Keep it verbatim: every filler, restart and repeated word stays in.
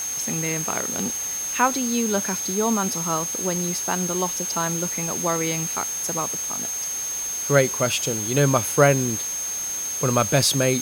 the environment. How do you look after your mental health when you spend a lot of time looking at worrying facts about the planet? Great question. You know, my friend, one of my best mates,